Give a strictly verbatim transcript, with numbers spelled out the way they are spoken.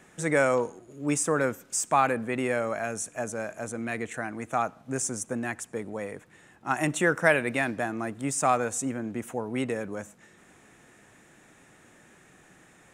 Years ago, we sort of spotted video as, as, a, as a mega trend. We thought this is the next big wave. Uh, and to your credit, again, Ben, like you saw this even before we did with